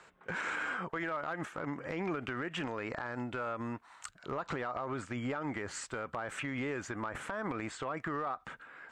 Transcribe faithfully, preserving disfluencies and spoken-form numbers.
Well, you know, I'm from England originally, and um, luckily I, I was the youngest uh, by a few years in my family, so I grew up